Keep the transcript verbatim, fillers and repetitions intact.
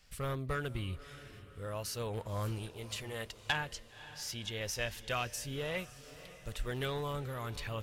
from Burnaby. We're also on the internet at c j s f dot c a, but we're no longer on television.